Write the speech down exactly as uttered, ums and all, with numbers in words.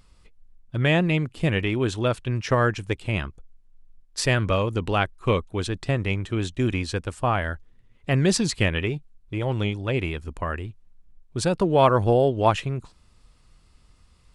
A man named Kennedy was left in charge of the camp. Sambo, the black cook, was attending to his duties at the fire, and Missus Kennedy, the only lady of the party, was at the water hole washing